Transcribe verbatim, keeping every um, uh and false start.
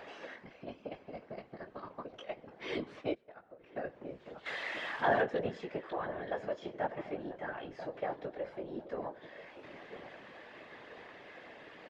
Ok, sì, ho capito. Allora tu dici che con la sua città preferita, il suo piatto preferito,